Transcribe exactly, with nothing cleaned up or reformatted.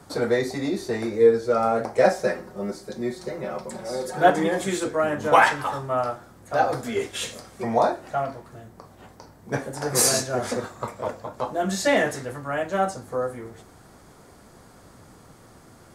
Of A C D C is uh, guessing on the new Sting album. Uh, Not to be confused with Brian Johnson wow. from uh, that would be a from what? Comic Book Man. That's a different Brian Johnson. No, I'm just saying it's a different Brian Johnson for our viewers.